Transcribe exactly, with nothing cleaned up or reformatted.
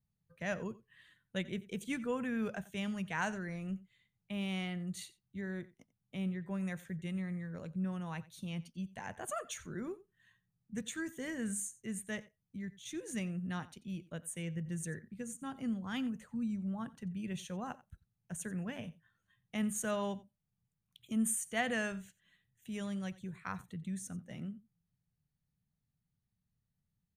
out. Like if, if you go to a family gathering and you're and you're going there for dinner and you're like, no, no, I can't eat that. That's not true. The truth is, is that you're choosing not to eat, let's say, the dessert because it's not in line with who you want to be to show up a certain way. And so instead of feeling like you have to do something,